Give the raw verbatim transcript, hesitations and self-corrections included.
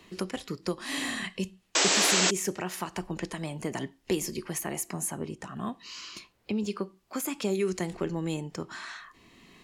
tutto per tutto e, e ti senti sopraffatta completamente dal peso di questa responsabilità, no? E mi dico, cos'è che aiuta in quel momento?